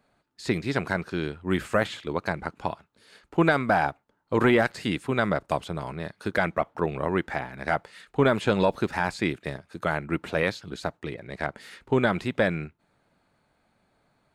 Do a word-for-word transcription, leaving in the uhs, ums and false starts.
สิ่งที่สำคัญคือ refresh หรือว่าการพักผ่อนผู้นำแบบ reactive ผู้นำแบบตอบสนองเนี่ยคือการปรับปรุงแล้ว repair นะครับผู้นำเชิงลบคือ passive เนี่ยคือการ replace หรือสับเปลี่ยนนะครับผู้นำที่เป็น